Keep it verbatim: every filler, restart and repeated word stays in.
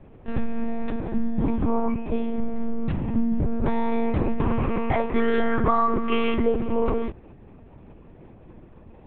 Everyone